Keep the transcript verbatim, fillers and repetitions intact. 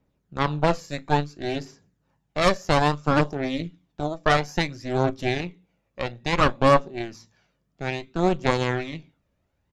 Number sequence is S seven four three two five six zero J and date of birth is twenty-second January